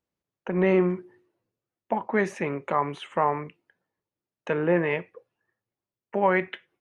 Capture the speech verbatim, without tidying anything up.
The name Poquessing comes from the Lenape poet